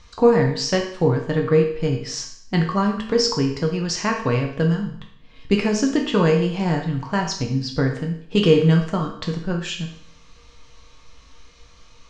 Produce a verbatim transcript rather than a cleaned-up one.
Squire set forth at a great pace, and climbed briskly till he was halfway up the mount. Because of the joy he had in clasping his burthen, he gave no thought to the potion.